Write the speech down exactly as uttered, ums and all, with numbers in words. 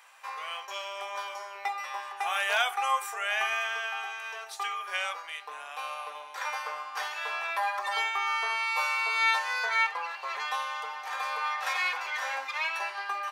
I have no friends to help me now.